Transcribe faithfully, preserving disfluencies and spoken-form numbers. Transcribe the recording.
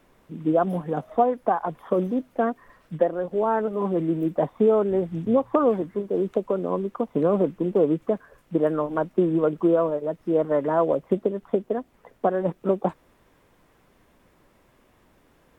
digamos, la falta absoluta de resguardos, de limitaciones, no solo desde el punto de vista económico, sino desde el punto de vista de la normativa, el cuidado de la tierra, el agua, etcétera, etcétera, para la explotación